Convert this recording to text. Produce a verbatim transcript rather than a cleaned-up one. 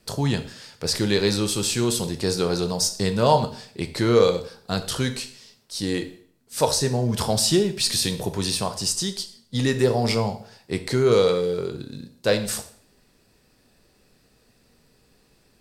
trouille, parce que les réseaux sociaux sont des caisses de résonance énormes et que euh, un truc qui est forcément outrancier, puisque c'est une proposition artistique, il est dérangeant et que euh, t'as une...